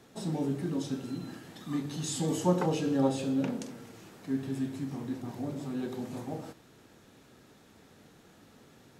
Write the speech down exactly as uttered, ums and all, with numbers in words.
forcément vécu dans cette vie, mais qui sont soit transgénérationnels, qui ont été vécus par des parents, des arrière-grands-parents,